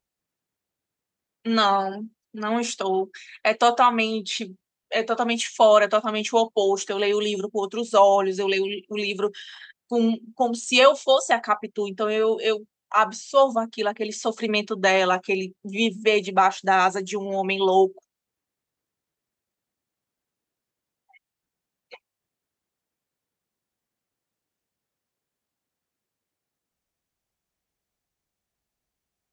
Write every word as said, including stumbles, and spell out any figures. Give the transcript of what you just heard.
Não, não estou. É totalmente é totalmente fora, é totalmente o oposto. Eu leio o livro com outros olhos, eu leio o li o livro com como se eu fosse a Capitu, então eu eu absorvo aquilo, aquele sofrimento dela, aquele viver debaixo da asa de um homem louco.